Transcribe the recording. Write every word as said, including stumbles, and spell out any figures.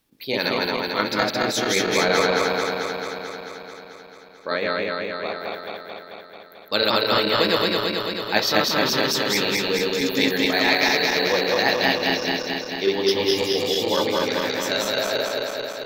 Piano, I know, I know, I'm touching the screen right out. Right, right, right, right. What on, on, on, I saw some screen with two fingers by that, that, that, that, that, that, it will change more, more, more.